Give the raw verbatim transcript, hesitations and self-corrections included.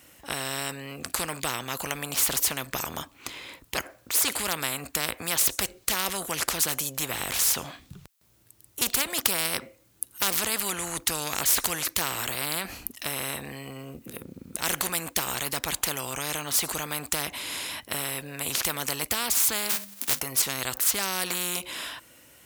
ehm, con Obama, con l'amministrazione Obama. Però sicuramente mi aspettavo qualcosa di diverso. I temi che avrei voluto ascoltare, ehm, argomentare da parte loro erano sicuramente ehm, il tema delle tasse, le tensioni razziali,